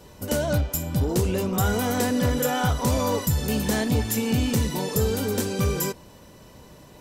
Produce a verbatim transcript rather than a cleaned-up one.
Ulemanan ra'o mihani tibo